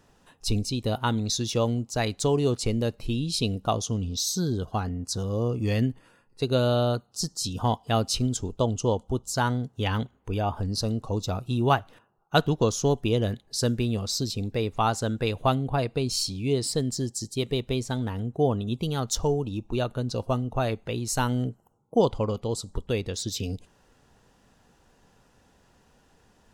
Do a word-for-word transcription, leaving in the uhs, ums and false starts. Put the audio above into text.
请记得阿明师兄在周六前的提醒，告诉你事缓则圆，这个自己、哦、要清楚动作，不张扬，不要横生口角意外。而如果说别人身边有事情被发生，被欢快，被喜悦，甚至直接被悲伤难过，你一定要抽离，不要跟着欢快悲伤过头的，都是不对的事情。